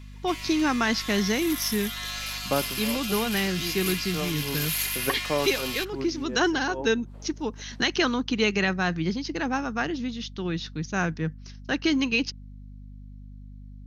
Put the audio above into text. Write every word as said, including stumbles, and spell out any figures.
um pouquinho a mais que a gente e mudou, né, o estilo de vida. Eu, eu não quis mudar nada. Tipo, não é que eu não queria gravar vídeo. A gente gravava vários vídeos toscos, sabe? Só que ninguém